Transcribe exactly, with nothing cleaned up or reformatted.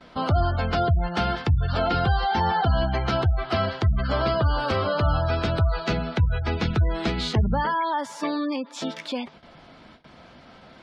Chaque bar a son étiquette.